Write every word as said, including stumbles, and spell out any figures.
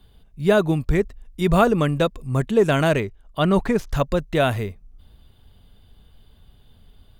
या गुंफेत इभाल मंडप म्हटले जाणारे अनोखे स्थापत्य आहे.